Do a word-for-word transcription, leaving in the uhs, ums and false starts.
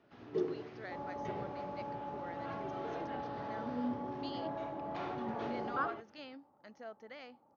tweet thread by someone named Nick Kapoor, and then he gets all this attention. And now me, who didn't know about this game until today,